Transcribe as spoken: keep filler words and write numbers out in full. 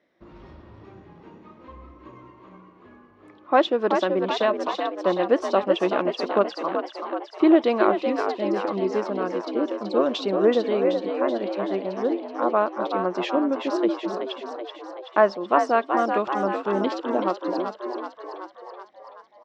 Heute wird es ein wenig scherzhaft, denn der Witz darf natürlich auch nicht zu kurz kommen. Viele Dinge auf Youth drehen sich um die Saisonalität und so entstehen wilde Regeln, die keine richtigen Regeln sind, aber nach denen man sie schon möglichst richten soll. Also, was sagt man, durfte man früher nicht in der Haft besuchen?